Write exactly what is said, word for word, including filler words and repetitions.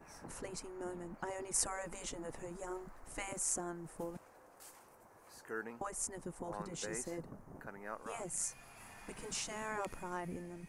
A fleeting moment, I only saw a vision of her young, fair son falling. Skirting. Voice never faltered as she said, cutting out rocks. Yes, we can share our pride in them.